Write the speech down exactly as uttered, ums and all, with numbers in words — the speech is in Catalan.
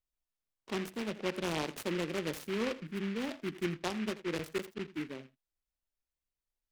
Consta de quatre arcs en degradació, llinda i timpà amb decoració esculpida.